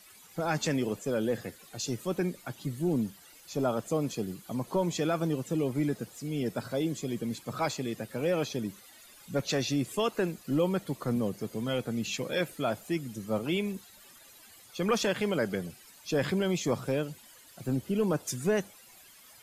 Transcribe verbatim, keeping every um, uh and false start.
ועד שאני רוצה ללכת. השאיפות הן הכיוון של הרצון שלי, המקום שאליו אני רוצה להוביל את עצמי, את החיים שלי, את המשפחה שלי, את הקריירה שלי. וכשהשאיפות הן לא מתוקנות, זאת אומרת, אני שואף להשיג דברים שהם לא שייכים אליי באמת, שייכים למישהו אחר, אז אני כאילו מתווה